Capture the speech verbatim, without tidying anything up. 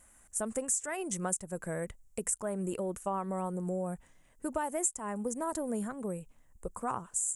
"Something strange must have occurred," exclaimed the old farmer on the moor, who by this time was not only hungry, but cross.